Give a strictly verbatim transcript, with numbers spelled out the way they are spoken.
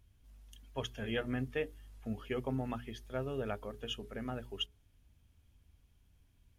Posteriormente fungió como magistrado de la Corte Suprema de Justicia.